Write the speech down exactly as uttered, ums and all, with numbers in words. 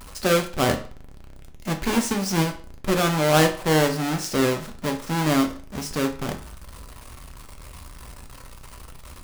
stovepipe. A piece of zinc put on the live coals in the stove will clean out the stovepipe.